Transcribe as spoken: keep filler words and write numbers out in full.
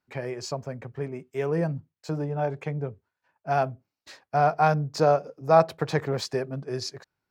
okay, is something completely alien to the United Kingdom. Um, uh, and uh, that particular statement is